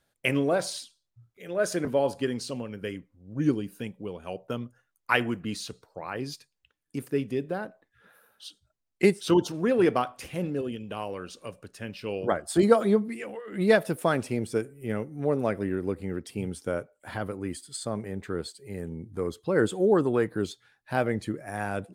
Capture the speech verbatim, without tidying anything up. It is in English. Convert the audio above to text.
unless unless it involves getting someone they really think will help them, I would be surprised if they did that. It's, so it's really about ten million dollars of potential. Right. So you got, you, you have to find teams that, you know, more than likely you're looking for teams that have at least some interest in those players, or the Lakers having to add